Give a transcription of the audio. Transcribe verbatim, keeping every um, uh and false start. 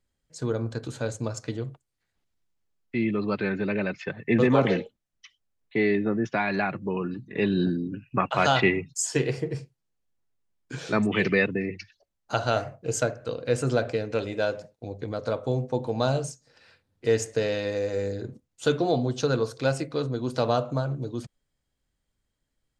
Seguramente tú sabes más que yo. Y los Guardianes de la Galaxia. Es Los de Marvel, guardianes. que es donde está el árbol, el Ajá, mapache, sí. la mujer verde. Ajá, exacto. Esa es la que en realidad como que me atrapó un poco más. Este, soy como mucho de los clásicos, me gusta Batman, me gusta